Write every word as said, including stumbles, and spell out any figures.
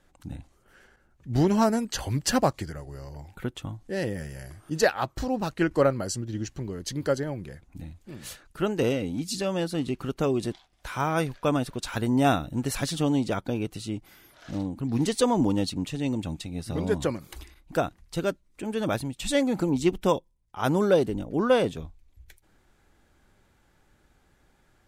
네. 문화는 점차 바뀌더라고요. 그렇죠. 예, 예, 예. 이제 앞으로 바뀔 거란 말씀을 드리고 싶은 거예요. 지금까지 해온 게. 네. 음. 그런데 이 지점에서 이제 그렇다고 이제 다 효과만 있었고 잘했냐? 근데 사실 저는 이제 아까 얘기했듯이, 어, 그럼 문제점은 뭐냐, 지금 최저임금 정책에서. 문제점은? 그러니까 제가 좀 전에 말씀드린 최저임금 그럼 이제부터 안 올라야 되냐? 올라야죠.